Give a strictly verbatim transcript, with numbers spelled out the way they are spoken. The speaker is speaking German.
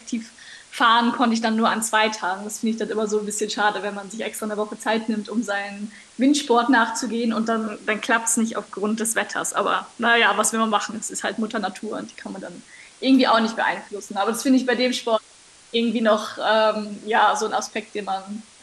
tief fahren konnte ich dann nur an zwei Tagen. Das finde ich dann immer so ein bisschen schade, wenn man sich extra eine Woche Zeit nimmt, um seinen Windsport nachzugehen und dann, dann klappt es nicht aufgrund des Wetters. Aber naja, was will man machen? Es ist halt Mutter Natur und die kann man dann irgendwie auch nicht beeinflussen. Aber das finde ich bei dem Sport irgendwie noch ähm, ja, so ein Aspekt, den man